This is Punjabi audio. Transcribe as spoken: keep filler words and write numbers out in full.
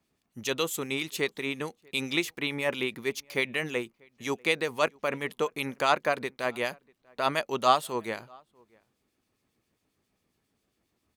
ਜਦੋਂ ਸੁਨੀਲ ਛੇਤਰੀ ਨੂੰ ਇੰਗਲਿਸ਼ ਪ੍ਰੀਮੀਅਰ ਲੀਗ ਵਿੱਚ ਖੇਡਣ ਲਈ ਯੂਕੇ ਦੇ ਵਰਕ ਪਰਮਿਟ ਤੋਂ ਇਨਕਾਰ ਕਰ ਦਿੱਤਾ ਗਿਆ ਤਾਂ ਮੈਂ ਉਦਾਸ ਹੋ ਗਿਆ।